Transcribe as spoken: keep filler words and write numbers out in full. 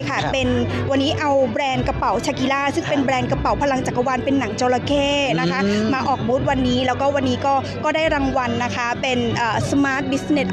ค่ะเป็นวันนี้เอาแบรนด์กระเป๋าชากิล่าซึ่งเป็นแบรนด์กระเป๋าพลังจักรวาลเป็นหนังจระเข้นะคะมาออกบูธวันนี้แล้วก็วันนี้ก็ก็ได้รางวัลนะคะเป็น Smart Business